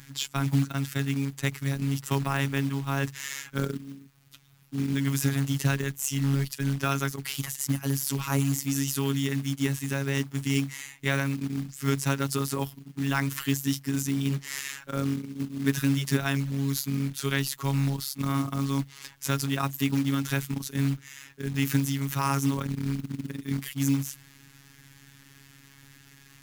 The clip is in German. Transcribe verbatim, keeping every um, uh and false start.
schwankungsanfälligen Tech-Werten nicht vorbei, wenn du halt äh, eine gewisse Rendite halt erzielen möchtest. Wenn du da sagst, okay, das ist mir alles zu heiß, wie sich so die Nvidias dieser Welt bewegen, ja, dann führt es halt dazu, dass du auch langfristig gesehen ähm, mit Rendite-Einbußen zurechtkommen musst. Ne? Also ist halt so die Abwägung, die man treffen muss in äh, defensiven Phasen oder in, in Krisen.